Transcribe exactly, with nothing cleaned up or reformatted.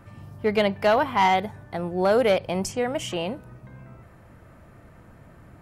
You're going to go ahead and load it into your machine.